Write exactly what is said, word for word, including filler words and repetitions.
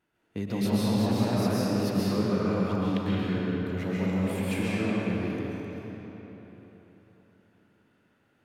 Et dans son sens, c'est ce qu'on veut que j'envoie dans le futur.